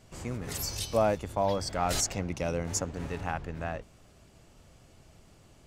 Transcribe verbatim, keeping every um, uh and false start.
humans. But if all us gods came together and something did happen that